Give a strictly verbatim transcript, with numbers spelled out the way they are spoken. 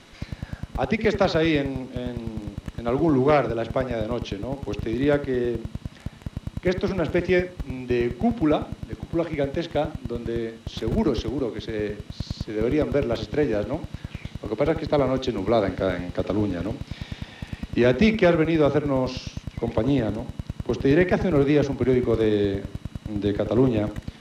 A ti que estás ahí en, en, en algún lugar de la España de noche, ¿no? Pues te diría que, que esto es una especie de cúpula, de cúpula gigantesca, donde seguro, seguro que se, se deberían ver las estrellas, ¿no? Lo que pasa es que está la noche nublada en, en Cataluña, ¿no? Y a ti que has venido a hacernos compañía, ¿no? Pues te diré que hace unos días un periódico de, de Cataluña